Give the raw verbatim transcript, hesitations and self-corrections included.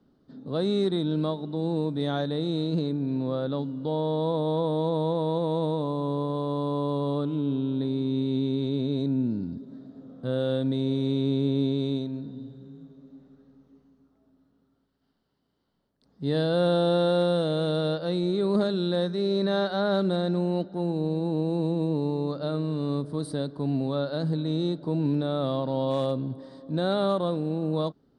غير المغضوب عليهم ولا الضالين آمين. يا أيها الذين آمنوا قوا أنفسكم وأهليكم نارا نارا